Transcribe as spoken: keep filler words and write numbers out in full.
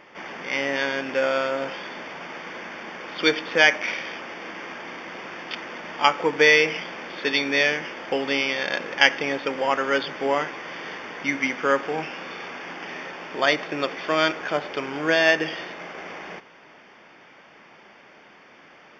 and uh, Swiftech Aqua Bay sitting there, holding, uh, acting as a water reservoir, U V purple. Lights in the front, custom red.